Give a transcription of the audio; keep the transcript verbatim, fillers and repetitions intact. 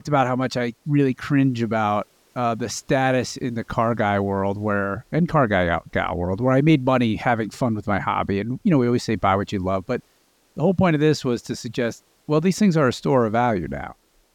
about how much I really cringe about uh, the status in the car guy world where, and car guy gal world, where I made money having fun with my hobby. And, you know, we always say buy what you love. But the whole point of this was to suggest, well, these things are a store of value now.